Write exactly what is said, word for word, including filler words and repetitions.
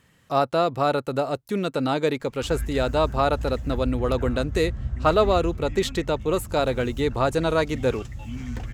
ಆತ ಭಾರತದ ಅತ್ಯುನ್ನತ ನಾಗರಿಕ ಪ್ರಶಸ್ತಿಯಾದ ಭಾರತ ರತ್ನವನ್ನು ಒಳಗೊಂಡಂತೆ ಹಲವಾರು ಪ್ರತಿಷ್ಠಿತ ಪುರಸ್ಕಾರಗಳಿಗೆ ಭಾಜನರಾಗಿದ್ದರು.